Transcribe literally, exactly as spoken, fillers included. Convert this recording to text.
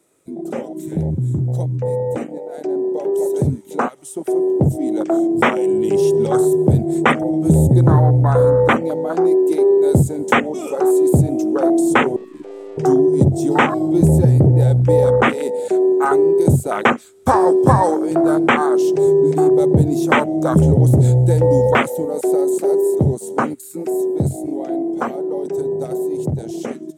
Komm, wir gehen in einen Boxcenter, bist so für Profile, weil ich lost bin. Hip-Hop ist genau mein Ding, ja meine Gegner sind tot, weil sie sind Rap-so. Du Idiot, bist ja in der B R B angesagt. Pau, pau in dein Arsch. Lieber bin ich obdachlos, denn du warst nur das ersatzlos. Wenigstens wissen nur ein paar Leute, dass ich der Shit